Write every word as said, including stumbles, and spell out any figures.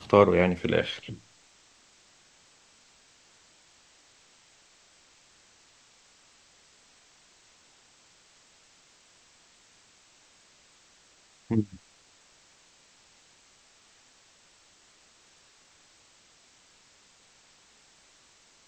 اختاره يعني في الاخر. مم.